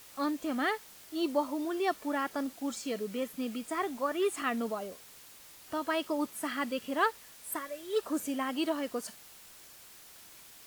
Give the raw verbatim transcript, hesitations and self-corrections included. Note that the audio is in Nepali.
अन्त्यमा यी बहुमूल्य पुरातन कुर्सीहरू बेच्ने विचार गरी छाड्नुभयो। तपाईँको उत्साह देखेर साह्रै खुसी लागिरहेको छ।